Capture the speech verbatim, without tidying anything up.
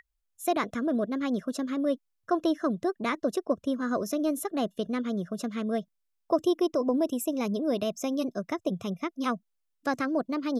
Giai đoạn tháng mười một năm hai nghìn không trăm hai mươi, công ty Khổng Tước đã tổ chức cuộc thi Hoa hậu Doanh nhân sắc đẹp Việt Nam hai nghìn không trăm hai mươi. Cuộc thi quy tụ bốn mươi thí sinh là những người đẹp doanh nhân ở các tỉnh thành khác nhau. Vào tháng một năm hai nghìn